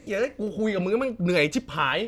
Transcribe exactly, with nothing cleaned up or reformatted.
เดี๋ยวกูคุยกับมึงมันเหนื่อยชิบหาย